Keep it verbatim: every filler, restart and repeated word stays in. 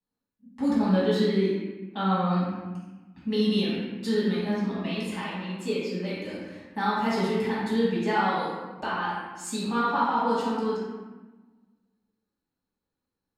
不同的就是，嗯 medium 就是每个什么媒材媒介之类的，然后开始去看，就是比较把喜欢画画或创作